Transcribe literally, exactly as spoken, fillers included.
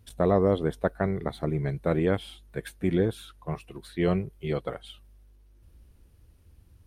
instaladas destacan las alimentarias, textiles, construcción y otras.